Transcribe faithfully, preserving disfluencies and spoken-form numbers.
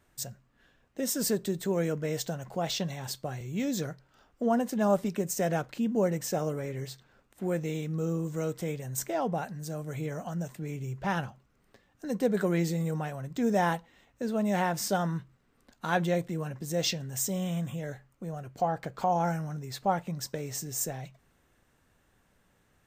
This is a tutorial based on a question asked by a user who wanted to know if he could set up keyboard accelerators for the move, rotate, and scale buttons over here on the three D panel. And the typical reason you might want to do that is when you have some object that you want to position in the scene. Here we want to park a car in one of these parking spaces, say.